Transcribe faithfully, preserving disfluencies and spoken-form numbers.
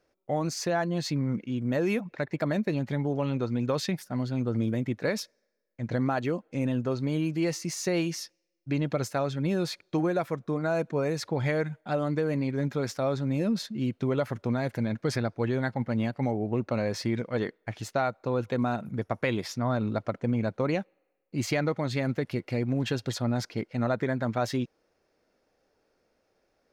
once años y, y medio prácticamente. Yo entré en Google en el dos mil doce, estamos en el dos mil veintitrés. Entré en mayo. En el dos mil dieciséis vine para Estados Unidos. Tuve la fortuna de poder escoger a dónde venir dentro de Estados Unidos y tuve la fortuna de tener pues, el apoyo de una compañía como Google para decir, oye, aquí está todo el tema de papeles, ¿no? La parte migratoria. Y siendo consciente que, que hay muchas personas que, que no la tienen tan fácil.